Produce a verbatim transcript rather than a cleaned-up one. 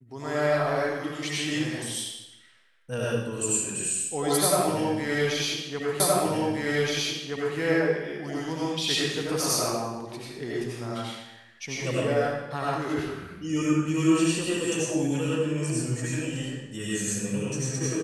Buna yani ayak uydurmuş değiliz. Evet, doğru söylüyorsun. O yüzden bu biyoloji yapıdan bu biyoloji yapıya uygun şekilde tasarlanan bu eğitimler. Çünkü biyolojik yapıya çok uygulayabilmemiz mümkün değil diye düşünüyorum. Çünkü